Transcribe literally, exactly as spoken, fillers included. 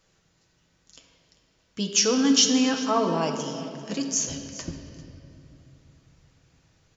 Печеночные оладьи. Рецепт.